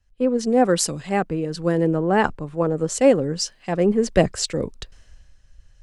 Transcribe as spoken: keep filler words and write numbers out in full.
He was never so happy as when in the lap of one of the sailors, having his back stroked.